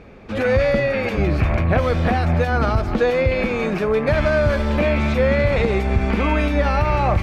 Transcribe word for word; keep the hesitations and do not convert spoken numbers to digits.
And we pass down our stains, and we never can shake who we are.